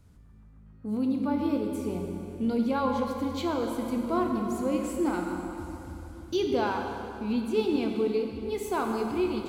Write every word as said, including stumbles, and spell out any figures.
Вы не поверите, но я уже встречалась с этим парнем в своих снах. И да, видения были не самые приличные.